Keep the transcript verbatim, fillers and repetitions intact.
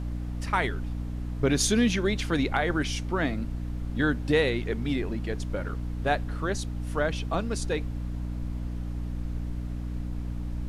tired. But as soon as you reach for the Irish Spring, your day immediately gets better. That crisp, fresh, unmistakable